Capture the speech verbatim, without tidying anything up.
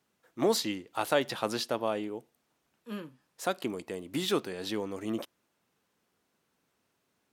もし朝一外した場合を、うん、さっきも言ったように美女と野獣を乗りに来